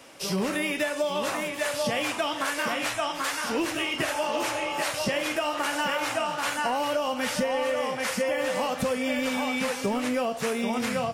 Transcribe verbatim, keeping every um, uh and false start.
شوریده و شیدا منم شوریده و شیدا منم آرامش دلها تویی دنیا تویی